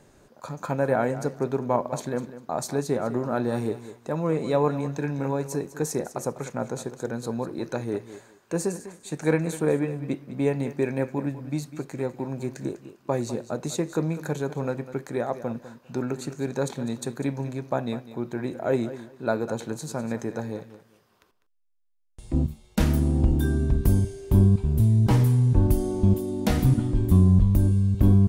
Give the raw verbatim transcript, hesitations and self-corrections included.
खा खाणाऱ्या अळींचा प्रादुर्भाव असल्या असल्याचे आढळून आले आहे। त्यामुळे यावर नियंत्रण मिळवायचे कसे असा प्रश्न आता शेतकऱ्यांसमोर येत आहे। तसेच शेतकऱ्यांनी सोयाबीन बि बियाणे पेरण्यापूर्वी बीज प्रक्रिया करून घेतली पाहिजे। अतिशय कमी खर्चात होणारी प्रक्रिया आपण दुर्लक्षित करीत असल्याने चक्री, भुंगी, पाने, कुरतडी अळी लागत असल्याचे सांगण्यात येत आहे।